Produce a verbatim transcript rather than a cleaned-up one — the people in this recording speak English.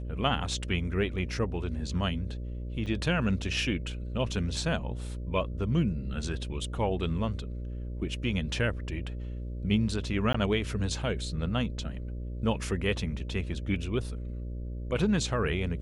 At last, being greatly troubled in his mind, he determined to shoot, not himself, but the moon, as it was called in London, which being interpreted, means that he ran away from his house in the night time, not forgetting to take his goods with him. But in his hurry and